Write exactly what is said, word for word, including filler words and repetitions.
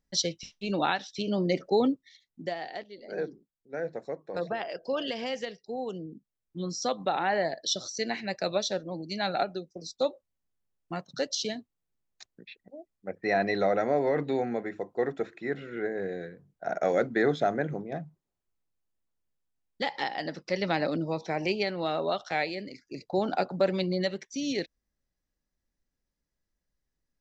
شايفينه وعارفينه من الكون ده أقل الأقل. لا يتخطى. فبقى كل هذا الكون منصب على شخصنا احنا كبشر موجودين على الأرض وفول ستوب؟ ما أعتقدش يعني. بس يعني العلماء برضو هم بيفكروا تفكير أوقات بيوسع منهم يعني. لا أنا بتكلم على أنه هو فعليا وواقعيا الكون أكبر مننا بكتير.